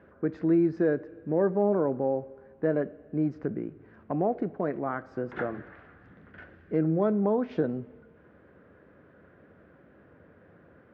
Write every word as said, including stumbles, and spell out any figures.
which leaves it more vulnerable than it needs to be. A multi-point lock system, in one motion,